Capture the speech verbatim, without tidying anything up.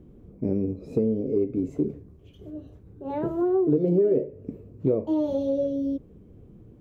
And singing A B C. Let me hear it. Go. A.